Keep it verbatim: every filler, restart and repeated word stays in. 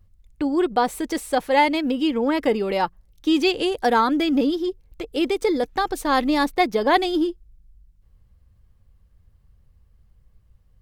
Tour बस्स च सफरै ने मिगी रोहैं करी ओड़ेआ की जे एह् अरामदेह् नेईं ही ते एह्दे च लत्तां पसारने आस्तै जगह नेईं ही।